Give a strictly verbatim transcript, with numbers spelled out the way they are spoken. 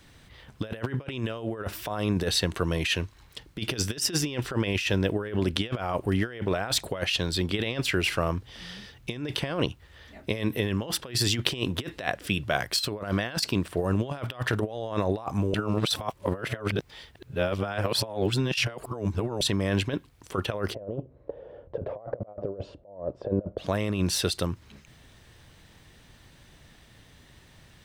Let everybody know where to find this information, because this is the information that we're able to give out where you're able to ask questions and get answers from in the county. Yep. And, and in most places, you can't get that feedback. So what I'm asking for, and we'll have Doctor Dwell on a lot more in this show, the emergency management for Teller County, to talk about the response and the planning system.